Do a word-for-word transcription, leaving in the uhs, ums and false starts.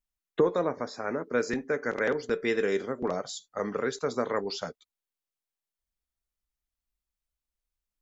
Tota la façana presenta carreus de pedra irregulars amb restes d'arrebossat.